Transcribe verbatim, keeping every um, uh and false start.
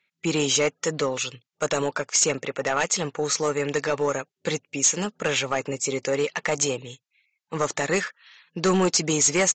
Переезжать ты должен, потому как всем преподавателям по условиям договора предписано проживать на территории академии. Во-вторых, думаю, тебе известно,